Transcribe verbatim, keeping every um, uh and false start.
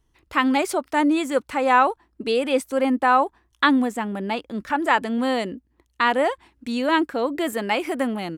थांनाय सप्तानि जोबथायाव बे रेस्टुरेन्टाव आं मोजां मोन्नाय ओंखाम जादोंमोन आरो बियो आंखौ गोजोन्नाय होदोंमोन।